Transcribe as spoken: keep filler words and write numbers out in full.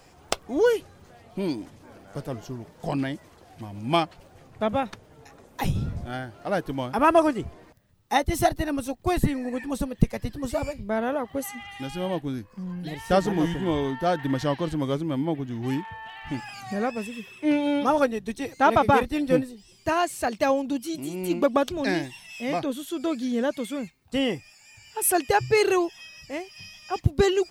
Oui. Hmm. Pata le solo connaît maman. Papa. Aïe. Hein, ala te moi. Ama magoji. Ai te certain muso kwesi ngutu muso metekate tu muso aba. Barala kwesi. Merci maman kozi. Ça so mo yuko ta dimanche encore ce magasin maman kozi oui. Yala basi. Maman kozi tu ta papa. Ta salte on doji ti gbagbat mo ni. Eh to susu dogi yela to so. Ti. A salte a perro. Eh? A poubelle